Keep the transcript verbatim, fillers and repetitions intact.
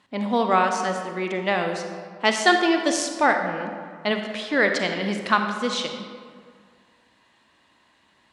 And Holross, as the reader knows, has something of the Spartan and of the Puritan in his composition.